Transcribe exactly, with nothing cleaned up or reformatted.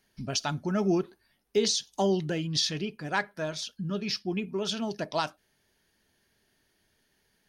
bastant conegut és el d'inserir caràcters no disponibles en el teclat.